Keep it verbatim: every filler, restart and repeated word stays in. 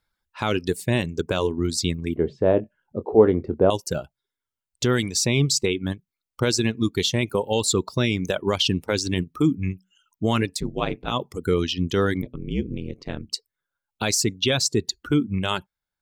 How to defend, the Belarusian leader said, according to Belta. During the same statement, President Lukashenko also claimed that Russian President Putin wanted to wipe out Prigozhin during a mutiny attempt. I suggested to Putin not